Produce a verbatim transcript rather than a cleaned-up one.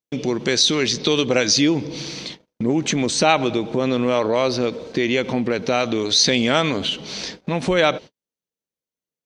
por pessoas de todo o Brasil. No último sábado, quando Noel Rosa teria completado cem anos, não foi a